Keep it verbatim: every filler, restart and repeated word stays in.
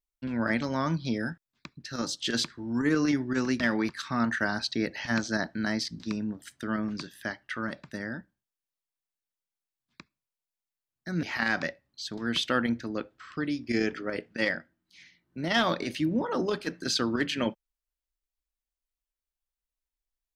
right along here until it's just really, really very contrasty. It has that nice Game of Thrones effect right there. And we have it. So we're starting to look pretty good right there. Now, if you want to look at this original